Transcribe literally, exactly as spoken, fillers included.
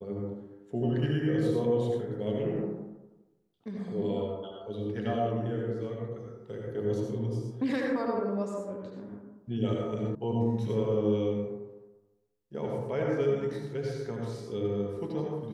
Vogelgehege, also so aus für Aquarium. Mhm. Aber, also Terrarium eher gesagt, der, der Wasser ist. Aquarium, Wasser. Ja, und äh, ja, auf beiden Seiten links und rechts gab es äh, Futter für